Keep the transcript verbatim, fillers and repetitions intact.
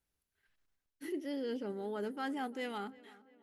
这是什么？我的方向对吗？